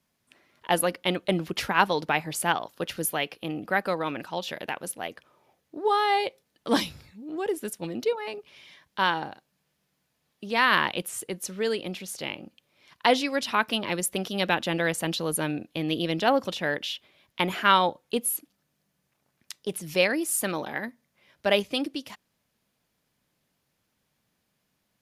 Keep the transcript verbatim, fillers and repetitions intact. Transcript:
as like and, and traveled by herself, which was like in Greco-Roman culture, that was like, what? Like, what is this woman doing? Uh, yeah, it's it's really interesting. As you were talking, I was thinking about gender essentialism in the evangelical church and how it's it's very similar, but I think because